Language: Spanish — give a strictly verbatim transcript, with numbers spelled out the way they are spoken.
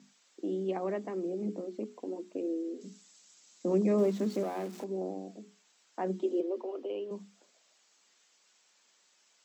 y ahora también, entonces como que, según yo, eso se va como adquiriendo, como te digo.